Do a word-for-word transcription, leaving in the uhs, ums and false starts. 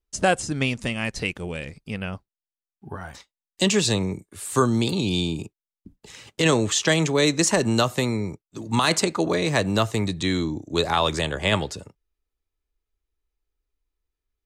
That's the main thing I take away, you know? Right. Interesting. For me, in a strange way, this had nothing, my takeaway had nothing to do with Alexander Hamilton.